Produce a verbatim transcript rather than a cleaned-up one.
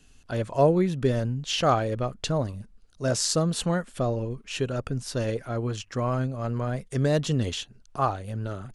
I have always been shy about telling it, lest some smart fellow should up and say I was drawing on my imagination. I am not.